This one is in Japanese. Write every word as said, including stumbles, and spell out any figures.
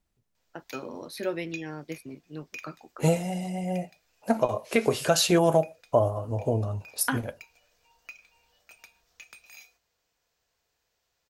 あとスロベニアですね、のごカ国。えー、なんか結構東ヨーロッパの方なんですあ、ね。